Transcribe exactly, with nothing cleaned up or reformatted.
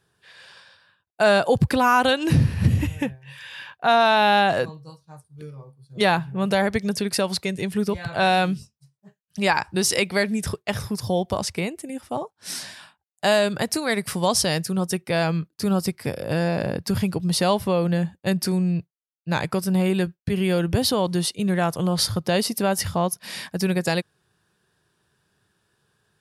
uh, opklaren. Ja, uh, want dat gaat gebeuren ook. Of zo. Ja, want daar heb ik natuurlijk zelf als kind invloed op. Ja, um, ja dus ik werd niet go- echt goed geholpen als kind in ieder geval. Um, en toen werd ik volwassen en toen had ik, um, toen had ik, uh, toen ging ik op mezelf wonen en toen, nou, ik had een hele periode best wel dus inderdaad een lastige thuissituatie gehad. En toen ik uiteindelijk